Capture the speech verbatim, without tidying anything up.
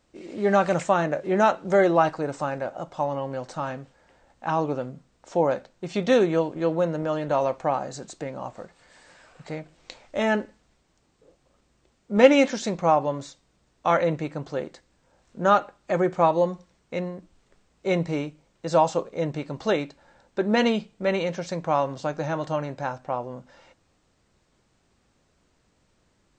you're not going to find, a, you're not very likely to find a, a polynomial time algorithm for it. If you do, you'll you'll win the million dollar prize that's being offered. Okay, and many interesting problems are N P complete. Not every problem in N P is also N P complete, but many many interesting problems like the Hamiltonian path problem